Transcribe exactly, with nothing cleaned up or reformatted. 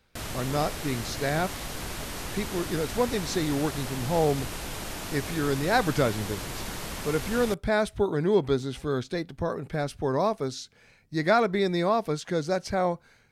are not being staffed. People, you know, it's one thing to say you're working from home if you're in the advertising business. But if you're in the passport renewal business for a State Department passport office, you got to be in the office because that's how